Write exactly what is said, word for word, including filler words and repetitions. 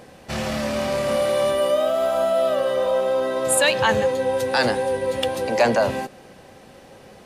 Soy Ana. Ana, encantado.